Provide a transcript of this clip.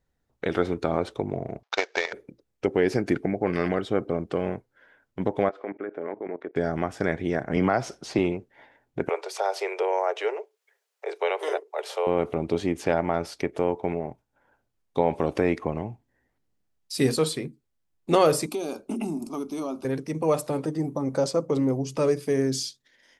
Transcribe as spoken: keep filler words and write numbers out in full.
El resultado es como que te, te puedes sentir como con un almuerzo de pronto un poco más completo, ¿no? Como que te da más energía. Y más si de pronto estás haciendo ayuno, es bueno que el almuerzo de pronto sí sea más que todo como, como proteico, ¿no? Sí, eso sí. No, así que lo que te digo, al tener tiempo, bastante tiempo en casa, pues me gusta a veces.